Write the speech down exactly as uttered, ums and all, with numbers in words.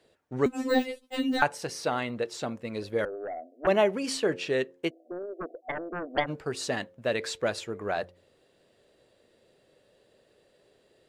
That's a sign that something is very wrong. When I research it, it's under one percent that express regret.